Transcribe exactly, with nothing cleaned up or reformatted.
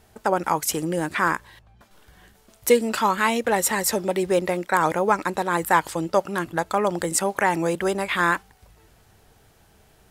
ตะวันออกเฉียงเหนือค่ะจึงขอให้ประชาชนบริเวณดังกล่าวระวังอันตรายจากฝนตกหนักและก็ลมกันโชกแรงไว้ด้วยนะคะ